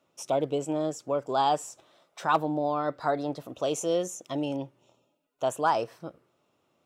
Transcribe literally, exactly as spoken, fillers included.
start a business, work less, travel more, party in different places. I mean, that's life.